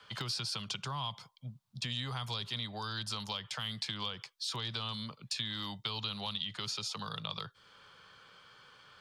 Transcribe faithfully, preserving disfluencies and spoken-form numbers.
ecosystem to drop, do you have like any words of like trying to like sway them to build in one ecosystem or another?